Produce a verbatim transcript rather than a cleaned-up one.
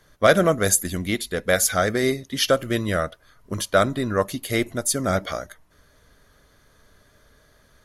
Weiter nordwestlich umgeht der Bass Highway die Stadt Wynyard und dann den Rocky Cape Nationalpark.